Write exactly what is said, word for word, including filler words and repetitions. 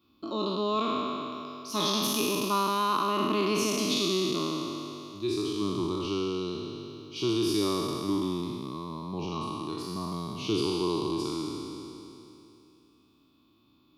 Odbor sa vždy utvára, ale pre desať študentov. desať študentov, takže šesťdesiat ľudí môže nastúpiť, ak si máme šesť odborov po desať ľudí.